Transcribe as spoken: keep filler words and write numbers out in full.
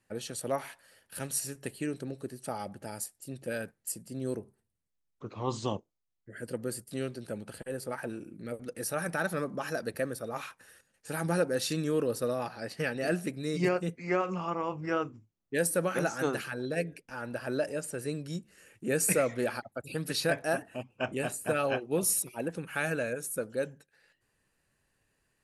معلش يا صلاح، خمسة ستة كيلو انت ممكن تدفع بتاع ستين تا- ستين يورو. بتهزر. وحياة ربنا ستين يورو، انت انت متخيل يا صلاح المبلغ؟ يا صلاح انت عارف انا بحلق بكام يا صلاح؟ صلاح أنا بحلق ب عشرين يورو يا صلاح يعني ألف جنيه. يا يا نهار ابيض. يا اسطى يا بحلق عند اسطى. حلاق، عند حلاق يا اسطى زنجي. يا اسطى بيح- فاتحين في الشقه. يا اسطى وبص حالتهم حاله يا اسطى بجد.